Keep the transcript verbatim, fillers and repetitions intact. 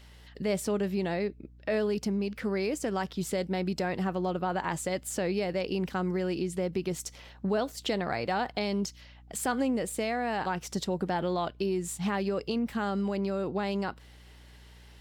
they're sort of, you know, early to mid-career. So like you said, maybe don't have a lot of other assets. So yeah, their income really is their biggest wealth generator. And something that Sarah likes to talk about a lot is how your income, when you're weighing up